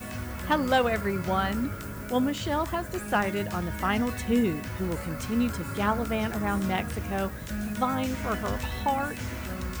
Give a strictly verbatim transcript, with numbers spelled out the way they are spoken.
Hello, everyone. Well, Michelle has decided on the final two who will continue to gallivant around Mexico, vying for her heart